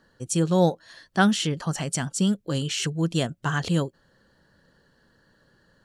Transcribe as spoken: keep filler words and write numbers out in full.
记录，当时头彩奖金为 十五点八六。